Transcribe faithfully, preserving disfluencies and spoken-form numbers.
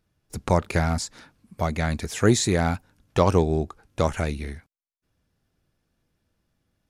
the podcast by going to three c r dot org dot a u.